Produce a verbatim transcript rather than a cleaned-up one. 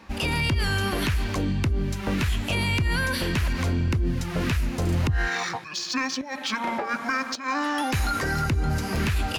This is what you make me do.